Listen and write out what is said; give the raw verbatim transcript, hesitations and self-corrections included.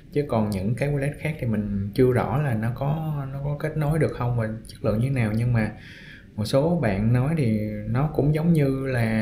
Chứ còn những cái wallet khác thì mình chưa rõ là nó có nó có kết nối được không và chất lượng như thế nào, nhưng mà một số bạn nói thì nó cũng giống như là